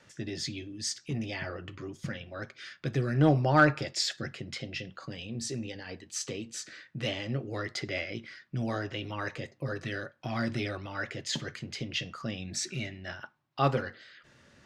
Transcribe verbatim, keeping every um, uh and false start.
that is used in the Arrow-Debreu framework, but there are no markets for contingent claims in the United States then or today, nor are they market or there are there markets for contingent claims in uh, other